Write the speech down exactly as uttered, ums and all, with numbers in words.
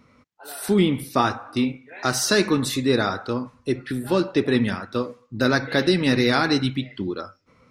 Fu infatti assai considerato e più volte premiato dall'Accademia Reale di Pittura.